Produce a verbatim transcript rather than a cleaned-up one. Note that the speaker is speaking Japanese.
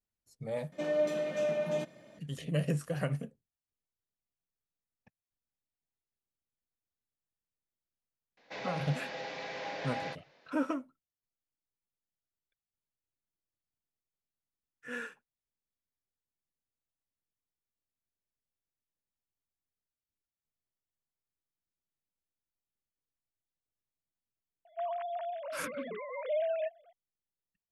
ですね。いけないですからね。はい。なんとか。